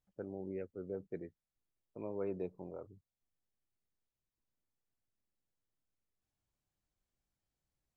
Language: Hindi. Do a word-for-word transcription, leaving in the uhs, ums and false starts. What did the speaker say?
फिर मूवी या कोई वेब सीरीज, तो मैं वही देखूंगा अभी।